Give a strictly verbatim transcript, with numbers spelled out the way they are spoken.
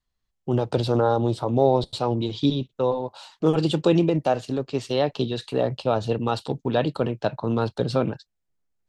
una persona muy famosa, un viejito, mejor dicho, pueden inventarse lo que sea que ellos crean que va a ser más popular y conectar con más personas.